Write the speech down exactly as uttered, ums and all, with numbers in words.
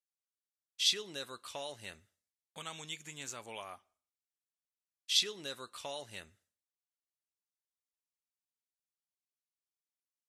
She'll never call him. Ona mu nikdy nezavolá. She'll never call him.